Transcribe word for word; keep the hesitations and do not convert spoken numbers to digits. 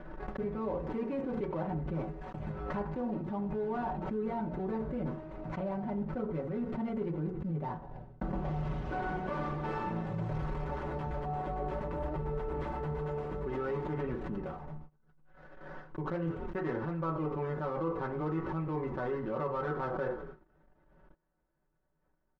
그리고 재계 소식과 함께 각종 정보와 교양, 오락 등 다양한 프로그램을 전해드리고 있습니다. 브이오에이 재계 뉴스입니다. 북한이 십칠 일 한반도 동해상으로 단거리 탄도미사일 여러 발을 발사했습니다.